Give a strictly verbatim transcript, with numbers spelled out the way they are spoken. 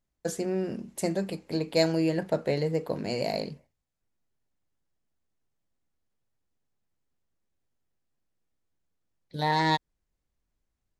Sí, mm, siento que le quedan muy bien los papeles de comedia a él. Claro.